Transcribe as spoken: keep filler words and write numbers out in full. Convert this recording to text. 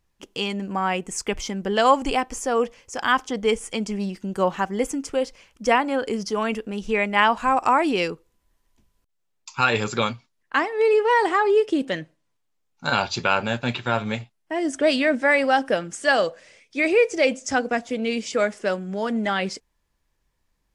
in my description below of the episode, so after this interview you can go have a listen to it. Daniel is joined with me here now. How are you? Hi, how's it going? I'm really well. How are you keeping? Ah, not too bad now. Thank you for having me. That is great. You're very welcome. So you're here today to talk about your new short film, One Night.